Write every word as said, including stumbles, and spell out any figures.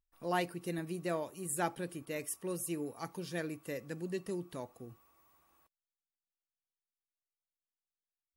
Lajkujte na video i zapratite eksploziju ako želite da budete u toku.